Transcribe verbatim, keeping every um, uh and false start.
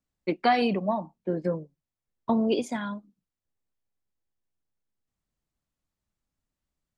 Từ cây đúng không? Từ rừng. Ông nghĩ sao?